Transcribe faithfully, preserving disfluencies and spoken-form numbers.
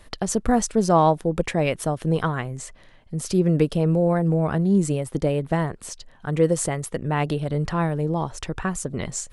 A suppressed resolve will betray itself in the eyes, and Stephen became more and more uneasy as the day advanced, under the sense that Maggie had entirely lost her passiveness,